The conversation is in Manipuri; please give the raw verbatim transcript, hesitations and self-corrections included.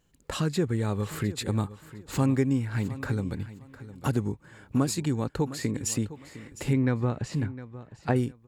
ꯊꯥꯖꯕ ꯌꯥꯕ ꯐ꯭ꯔꯤꯖ ꯑꯃ ꯐꯪꯒꯅꯤ ꯍꯥꯏꯅ ꯈꯜꯂꯝꯕꯅꯤ, ꯑꯗꯨꯕꯨ ꯃꯁꯤꯒꯤ ꯋꯥꯊꯣꯛꯁꯤꯡ ꯑꯁꯤ ꯊꯦꯡꯅꯕ ꯑꯁꯤꯅ ꯑꯩ